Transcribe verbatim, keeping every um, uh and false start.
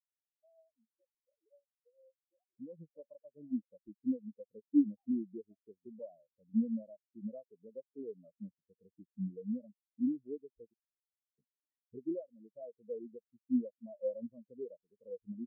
Множество пропагандистов и чиновников России нашли убежище в Дубае. Объединенные Арабские Эмираты благосклонно относятся к российским миллионерам и не вводят этих. Регулярно летает туда Игорь Сисиев, Рамзан Кадыров, у которого журналисты